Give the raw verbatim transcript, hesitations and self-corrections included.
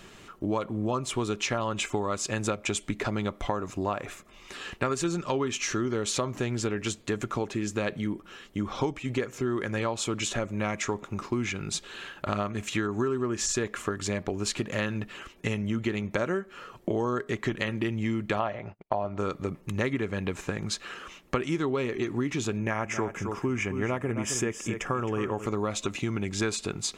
what once was a challenge for us ends up just becoming a part of life. Now, this isn't always true. There are some things that are just difficulties that you you hope you get through, and they also just have natural conclusions. Um, if you're really, really sick, for example, this could end in you getting better, or it could end in you dying on the, the negative end of things. But either way, it reaches a natural, natural conclusion. conclusion. You're not going to be sick, sick eternally, eternally or for the rest of human existence.